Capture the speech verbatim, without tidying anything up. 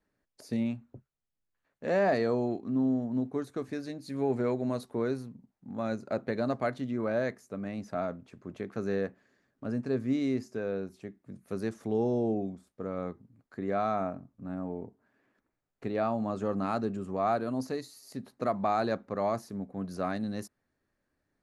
sim. É, eu no, no curso que eu fiz a gente desenvolveu algumas coisas, mas ah, pegando a parte de U X também, sabe? Tipo, tinha que fazer umas entrevistas, tinha que fazer flows para criar, né, o, criar uma jornada de usuário. Eu não sei se tu trabalha próximo com o design nesse.